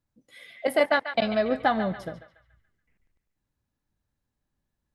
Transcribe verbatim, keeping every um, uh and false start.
Ese también me gusta mucho.